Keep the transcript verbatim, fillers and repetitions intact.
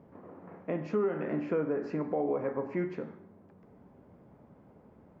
and children ensure that Singapore will have a future.